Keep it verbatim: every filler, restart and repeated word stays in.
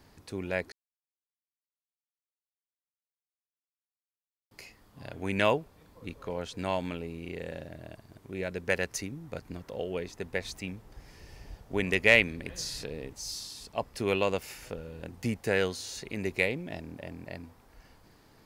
Two legs. Uh, we know, because normally uh, we are the better team, but not always the best team win the game. It's uh, it's up to a lot of uh, details in the game, and and and